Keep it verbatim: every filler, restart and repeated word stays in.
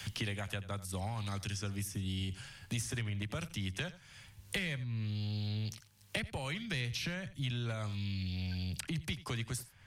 chi legati a DAZN, altri servizi di, di streaming di partite. E, um, e poi invece il, um, il picco di questo